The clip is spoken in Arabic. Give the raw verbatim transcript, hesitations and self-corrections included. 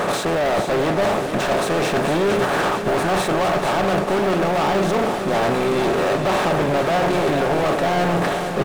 شخصية طيبة وشخصية شرير، وفي نفس الوقت عمل كل اللي هو عايزه، يعني ضحى بالمبادئ اللي هو كان